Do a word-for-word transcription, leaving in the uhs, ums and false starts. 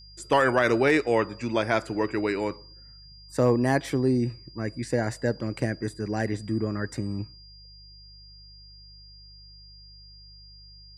starting right away, or did you like have to work your way on? So naturally, like you say, I stepped on campus, the lightest dude on our team.